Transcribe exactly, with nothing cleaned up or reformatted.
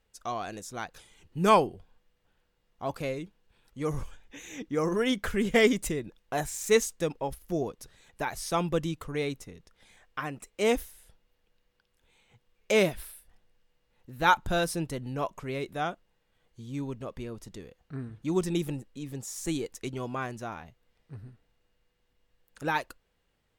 are, and it's like, no, okay, you're you're recreating a system of thought that somebody created, and if if that person did not create that, you would not be able to do it. Mm. You wouldn't even even see it in your mind's eye. Mm-hmm. Like,